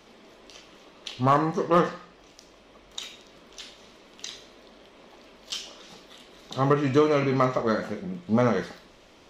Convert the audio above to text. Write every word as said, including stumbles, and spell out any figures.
Mantap guys. Sambal hijaunya lebih mantap guys. Gimana guys?